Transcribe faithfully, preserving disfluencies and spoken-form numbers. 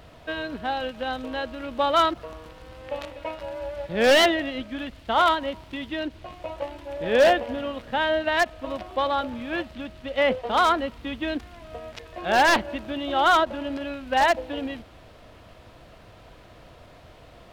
Her dem nedir balam? Her gülistan etti gün Özmürül helvet bulup balam yüz lütfi ehsan etti gün Ehdi dünya dünü mürüvvet dünü